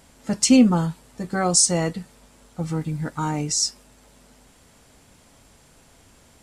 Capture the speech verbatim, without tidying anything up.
"Fatima," the girl said, averting her eyes.